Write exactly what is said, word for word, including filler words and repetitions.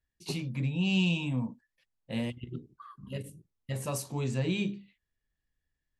tigrinho, é, es- essas coisas aí.